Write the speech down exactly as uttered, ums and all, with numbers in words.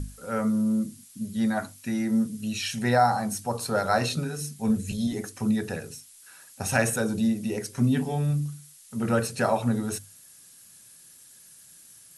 ähm, je nachdem, wie schwer ein Spot zu erreichen ist und wie exponiert er ist. Das heißt also, die, die Exponierung bedeutet ja auch eine gewisse